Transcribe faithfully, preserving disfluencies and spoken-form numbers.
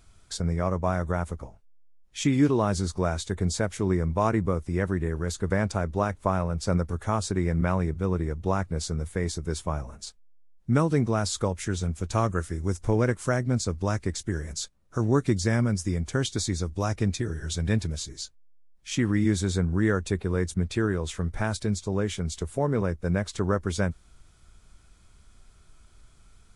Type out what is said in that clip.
and the autobiographical. She utilizes glass to conceptually embody both the everyday risk of anti-black violence and the precocity and malleability of blackness in the face of this violence. Melding glass sculptures and photography with poetic fragments of black experience, her work examines the interstices of black interiors and intimacies. She reuses and re-articulates materials from past installations to formulate the next to represent